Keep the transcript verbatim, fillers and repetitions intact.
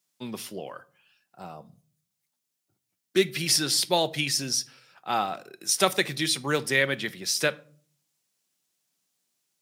on the floor. Um, big pieces, small pieces, uh, stuff that could do some real damage if you step